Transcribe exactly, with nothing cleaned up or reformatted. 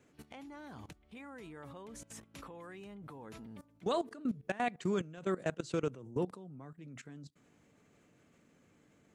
And now, here are your hosts, Corey and Gordon. Welcome back to another episode of the Local Marketing Trends